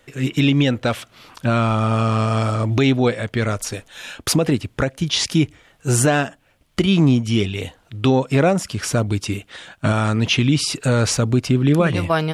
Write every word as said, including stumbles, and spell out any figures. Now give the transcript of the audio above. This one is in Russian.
элементов э, боевой операции. Посмотрите, практически за три недели до иранских событий э, начались э, события в Ливане. В Ливане,